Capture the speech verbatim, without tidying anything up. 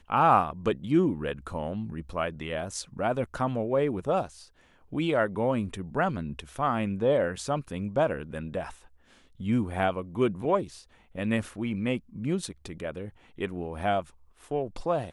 "Ah, but you, Redcomb," replied the ass, "rather come away with us. We are going to Bremen to find there something better than death. You have a good voice, and if we make music together, it will have full play."